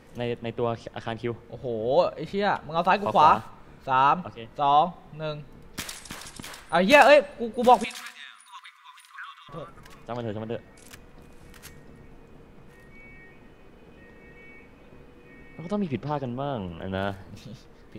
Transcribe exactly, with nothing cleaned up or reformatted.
ในในตัวอาคารคิวโอ้โหไอ้เชี่ยมึงเอาซ้ายกูขวาสามสองหนึ่งไอ้เหี้ยเอ้ยกูกูบอกพี่จังมันเถอะจังมันเถอะก็ต้องมีผิดพลาดกันบ้างนะ